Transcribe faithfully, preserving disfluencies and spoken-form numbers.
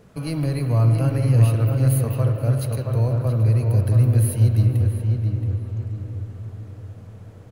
ये मेरी वालदा ने ये अशरफिया सफ़र कर्ज के तौर पर मेरी गदरी में सी दी थी।